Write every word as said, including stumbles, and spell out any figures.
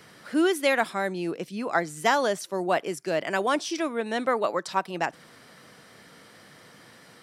Who is there to harm you if you are zealous for what is good? And I want you to remember what we're talking about.